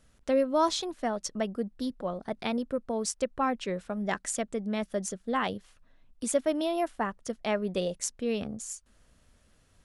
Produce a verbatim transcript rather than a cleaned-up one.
The revulsion felt by good people at any proposed departure from the accepted methods of life is a familiar fact of everyday experience.